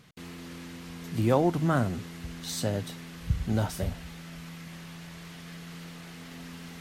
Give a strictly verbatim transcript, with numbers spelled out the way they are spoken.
The old man said nothing.